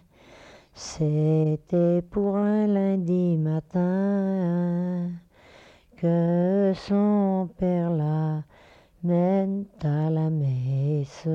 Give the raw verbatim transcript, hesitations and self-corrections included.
C'était pour un lundi matin que son père l'amène à la messe.